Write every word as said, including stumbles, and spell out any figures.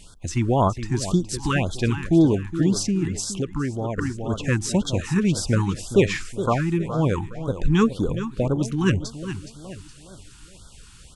As he walked, his feet splashed in a pool of greasy and slippery water, which had such a heavy smell of fish fried in oil that Pinocchio thought it was lint.